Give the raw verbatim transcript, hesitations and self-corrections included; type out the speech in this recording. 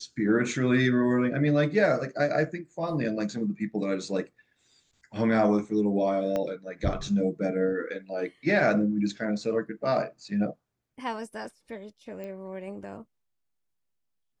spiritually rewarding. I mean, like, yeah, like I, I think fondly on like some of the people that I just like hung out with for a little while and like got to know better and like, yeah, and then we just kind of said our goodbyes, you know? How was that spiritually rewarding though?